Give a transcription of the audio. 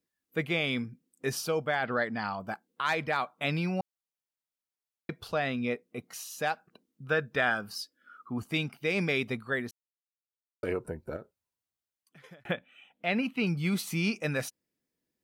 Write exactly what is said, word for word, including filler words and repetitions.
the game is so bad right now that I doubt anyone playing it except the devs who think they made the greatest. I hope think that. Anything you see in the